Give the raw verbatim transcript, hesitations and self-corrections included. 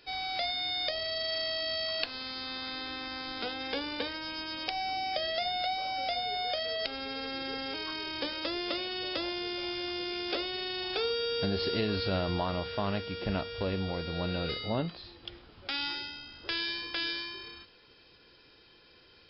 And this is uh, monophonic. You cannot play more than one note at once.